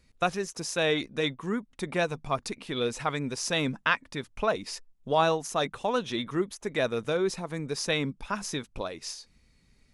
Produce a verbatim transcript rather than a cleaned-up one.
That is to say, they group together particulars having the same active place, while psychology groups together those having the same passive place.